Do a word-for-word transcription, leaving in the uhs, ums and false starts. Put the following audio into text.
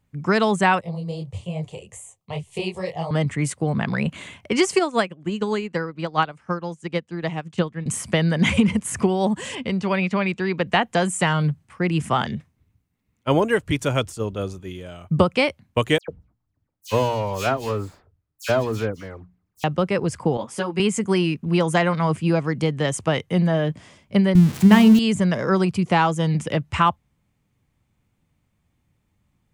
griddles out and we made pancakes. My favorite elementary school memory. It just feels like legally there would be a lot of hurdles to get through to have children spend the night at school in twenty twenty-three, but that does sound pretty fun. I wonder if Pizza Hut still does the uh, Book It. Book It. Oh, that was that was it, man. Yeah, Book It was cool. So basically, Wheels, I don't know if you ever did this, but in the in the nineties and the early two thousands, if Pop